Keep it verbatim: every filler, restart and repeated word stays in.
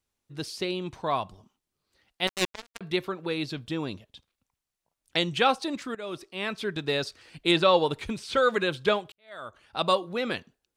the same problem, and they have different ways of doing it. And Justin Trudeau's answer to this is, oh, well, the Conservatives don't care about women.